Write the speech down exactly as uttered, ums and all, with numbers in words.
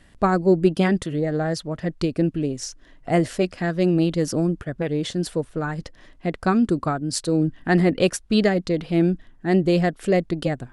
Pago began to realize what had taken place. Elphick, having made his own preparations for flight, had come to Gardenstone and had expedited him, and they had fled together.